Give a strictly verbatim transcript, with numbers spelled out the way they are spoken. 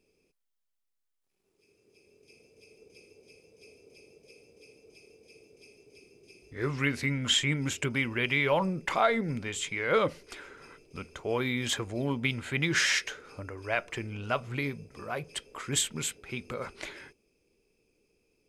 Everything seems to be ready on time this year. The toys have all been finished and are wrapped in lovely, bright Christmas paper.